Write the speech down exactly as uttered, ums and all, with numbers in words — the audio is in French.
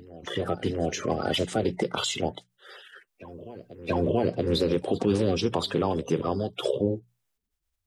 très rapidement, tu vois. À chaque fois, elle était archi lente. Et en gros, elle, et en gros, elle, elle nous avait proposé un jeu parce que là, on était vraiment trop,